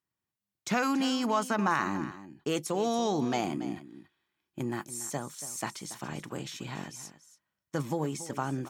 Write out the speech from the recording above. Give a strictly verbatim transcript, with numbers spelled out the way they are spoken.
Tony was a man. It's all men. In that self-satisfied way she has. The voice of unfair.